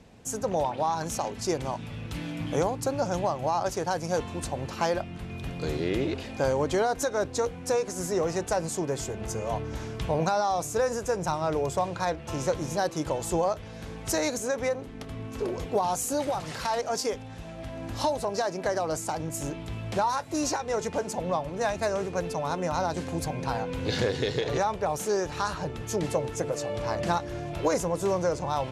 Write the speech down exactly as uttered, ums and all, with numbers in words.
是这么晚挖很少见哦。哎呦，真的很晚挖，而且它已经开始铺重胎了。哎，对，我觉得这个就 J X 是有一些战术的选择哦。我们看到十链是正常的，裸双开提升已经在提狗数，而 J X 这边瓦斯晚开，而且后虫下已经盖到了三只。 然后他第一下没有去喷虫卵，我们这样一开始会去喷虫卵，他没有，他拿去铺虫胎啊，这样表示他很注重这个虫胎。那为什么注重这个虫胎？我们